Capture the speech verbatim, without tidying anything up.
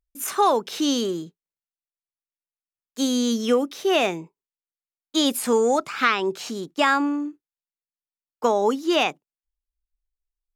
臭氣，而有欠，而處彈其音，果熱。